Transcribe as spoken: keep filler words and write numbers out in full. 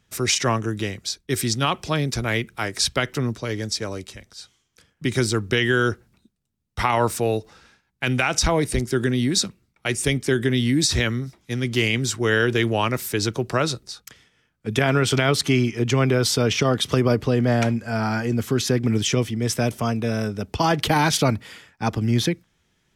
for stronger games. If he's not playing tonight, I expect him to play against the L A Kings because they're bigger, powerful, and that's how I think they're going to use him. I think they're going to use him in the games where they want a physical presence. Dan Rusanowski joined us, uh, Sharks play-by-play man, uh, in the first segment of the show. If you missed that, find uh, the podcast on Apple Music,